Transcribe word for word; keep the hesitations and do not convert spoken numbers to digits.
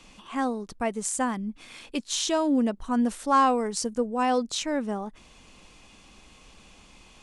Held by the sun, it shone upon the flowers of the wild chervil